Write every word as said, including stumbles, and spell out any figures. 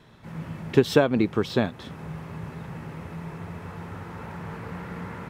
to seventy percent.